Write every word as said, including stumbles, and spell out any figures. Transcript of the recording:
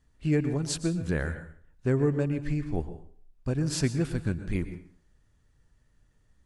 He had once been there. There were many people, but insignificant people.